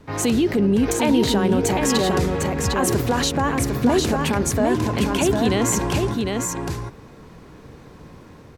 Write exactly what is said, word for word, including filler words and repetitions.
so you can mute so any you shine, or texture. Any shine or texture. As for flashback, As for flashback makeup transfer, makeup and, transfer cakiness, and cakiness,